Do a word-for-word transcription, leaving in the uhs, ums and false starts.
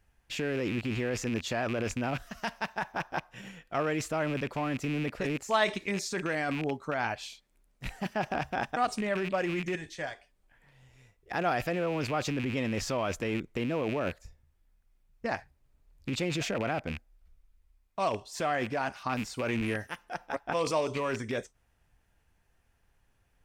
Sure that you can hear us in the chat. Let us know. Already starting with the quarantine in the crates. It's like Instagram will crash. Trust me, everybody. We did a check. I know. If anyone was watching the beginning, they saw us. They they know it worked. Yeah. You changed your shirt. What happened? Oh, sorry. Got hot and sweaty in here. Close all the doors. It gets